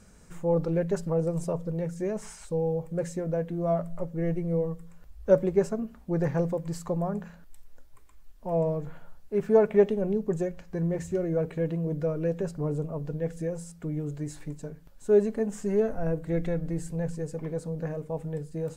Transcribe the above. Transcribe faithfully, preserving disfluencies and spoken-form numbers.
for the latest versions of the Next.js. So make sure that you are upgrading your application with the help of this command, or if you are creating a new project, then make sure you are creating with the latest version of the Next.js to use this feature. So as you can see here, I have created this Next.js application with the help of Next.js